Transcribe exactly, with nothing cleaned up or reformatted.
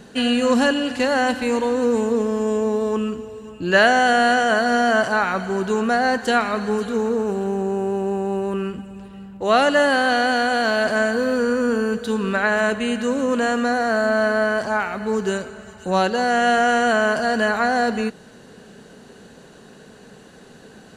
أيها الكافرون لا أعبد ما تعبدون ولا أنتم عابدون ما أعبد ولا أنا عابد